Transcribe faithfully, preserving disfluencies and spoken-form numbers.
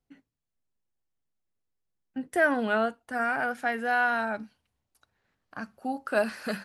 Então, ela tá, ela faz a a Cuca.